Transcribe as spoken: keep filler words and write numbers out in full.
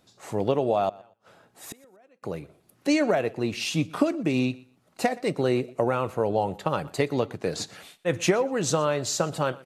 for a little while. Theoretically, theoretically, she could be technically around for a long time. Take a look at this. If Joe resigns sometime